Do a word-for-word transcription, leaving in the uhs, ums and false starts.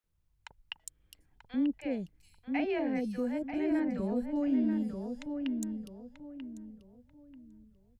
Nke eye heto heklẽna dɔwɔƒewo yi.